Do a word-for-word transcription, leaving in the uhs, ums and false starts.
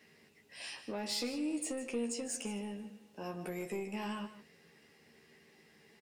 My sheets against your skin, I'm breathing out.